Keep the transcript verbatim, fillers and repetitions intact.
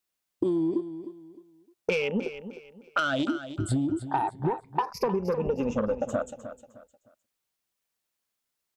E N I G এক। পাঁচটা ভিন্ন ভিন্ন জিনিস আমাদের কাছে আছে।